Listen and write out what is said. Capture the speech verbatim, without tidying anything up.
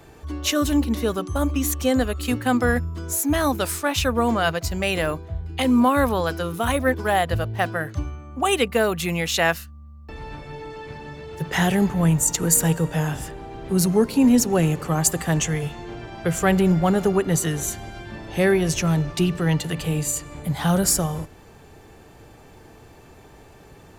Children can feel the bumpy skin of a cucumber, smell the fresh aroma of a tomato, and marvel at the vibrant red of a pepper. Way to go, Junior Chef! The pattern points to a psychopath who is working his way across the country. Befriending one of the witnesses, Harry is drawn deeper into the case and how to solve